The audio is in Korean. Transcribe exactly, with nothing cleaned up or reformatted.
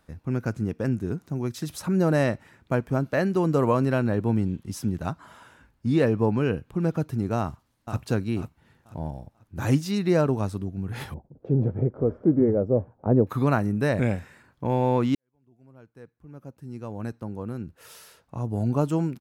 폴 맥카트니의 밴드 천구백칠십삼 년에 발표한 밴드 온 더 런이라는 앨범이 있습니다. 이 앨범을 폴 맥카트니가 갑자기 어, 나이지리아로 가서 녹음을 해요. 진저 베이커 스튜디오에 가서? 아니요, 그건 아닌데 네. 어, 이 앨범 녹음을 할 때 폴 맥카트니가 원했던 거는 아, 뭔가 좀